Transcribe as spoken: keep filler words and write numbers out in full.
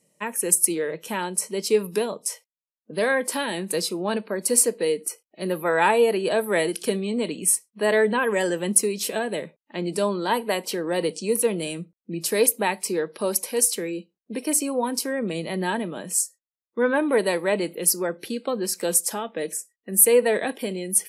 access to your account that you've built. There are times that you want to participate in a variety of Reddit communities that are not relevant to each other, and you don't like that your Reddit username be traced back to your post history because you want to remain anonymous. Remember that Reddit is where people discuss topics and say their opinions